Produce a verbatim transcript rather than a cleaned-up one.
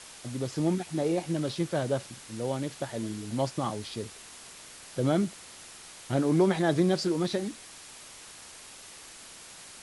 دي بس المهم احنا ايه، احنا ماشيين في هدفنا اللي هو نفتح المصنع او الشركه. تمام. هنقول لهم احنا عايزين نفس القماشه دي.